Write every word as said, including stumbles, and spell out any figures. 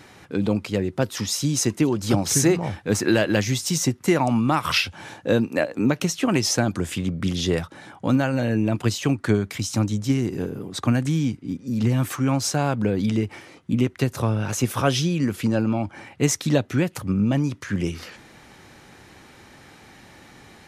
Euh, donc il n'y avait pas de souci, c'était audiencé. Euh, la, la justice était en marche. Euh, ma question, elle est simple, Philippe Bilger. On a l'impression que Christian Didier, euh, ce qu'on a dit, il est influençable, il est, il est peut-être assez fragile finalement. Est-ce qu'il a pu être manipulé ?